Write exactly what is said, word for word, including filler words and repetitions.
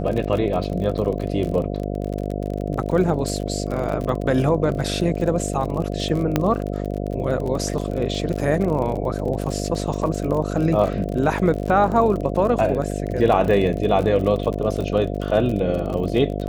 بأني طريقة عشان ليها طرق كتير برضو. باكلها بص بص آه، ب- اللي هو بمشيها كده بس على النار تشم النار و- واسلق شريطها يعني و- و- وافصصها خالص، اللي هو اخلي اه اللحم بتاعها والبطارخ آه، وبس دي كده. العادية دي العادية اللي هو تحط مثلا شوية خل آه، أو زيت